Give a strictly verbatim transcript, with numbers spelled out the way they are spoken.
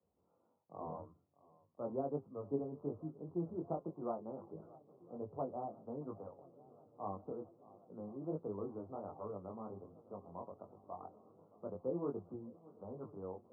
Um, but yeah, this will get into M T S U is top fifty right now, and they play at Vanderbilt. Um, so it's, I mean, even if they lose, it's not gonna hurt them. They might even jump them up a couple spots. But if they were to beat Vanderbilt